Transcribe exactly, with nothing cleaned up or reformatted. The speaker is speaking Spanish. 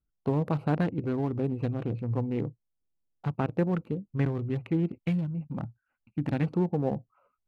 todo pasara y luego volver a iniciar una relación conmigo. Aparte porque me volvió a escribir ella misma. Literal estuvo como